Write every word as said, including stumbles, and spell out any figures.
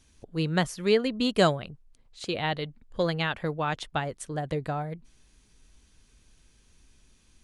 "We must really be going," she added, pulling out her watch by its leather guard.